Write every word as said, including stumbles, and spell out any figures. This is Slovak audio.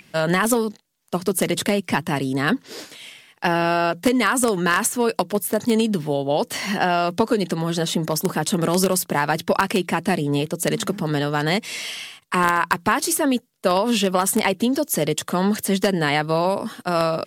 Názov tohto cé déčka je Katarína. Uh, ten názov má svoj opodstatnený dôvod. Uh, pokojne to môže našim poslucháčom rozrozprávať, po akej Kataríne je to cé déčko pomenované. A, a páči sa mi to, že vlastne aj týmto cé déčkom chceš dať najavo, uh,